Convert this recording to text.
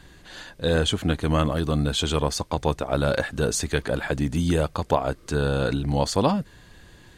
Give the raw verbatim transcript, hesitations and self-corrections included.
شفنا كمان أيضا شجرة سقطت على إحدى السكك الحديدية قطعت المواصلات.